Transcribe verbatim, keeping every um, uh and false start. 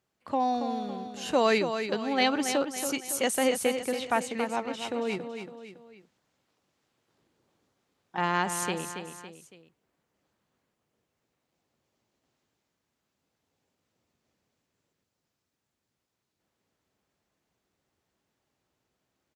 com shoyu. Eu não lembro se, eu, se, se essa receita que eu te passei levava shoyu. Ah, sim.